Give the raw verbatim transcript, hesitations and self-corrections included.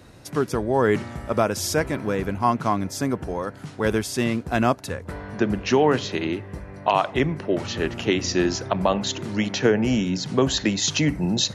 Experts are worried about a second wave in Hong Kong and Singapore, where they're seeing an uptick. The majority are imported cases amongst returnees, mostly students.